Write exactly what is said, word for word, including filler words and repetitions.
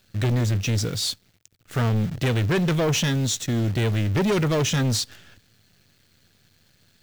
good news of Jesus. From daily written devotions to daily video devotions,